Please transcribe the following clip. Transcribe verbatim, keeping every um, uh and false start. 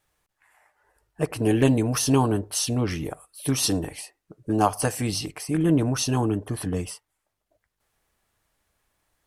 Akken llan imusnawen n tesnujya, tusnakt, neɣ tafizikt, i llan imusnawen n tutlayt.